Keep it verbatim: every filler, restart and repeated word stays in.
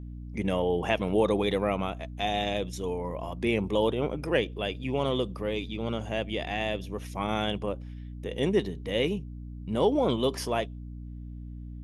you know, having water weight around my abs or uh, being bloated. Great. Like, you want to look great. You want to have your abs refined. But at the end of the day, no one looks like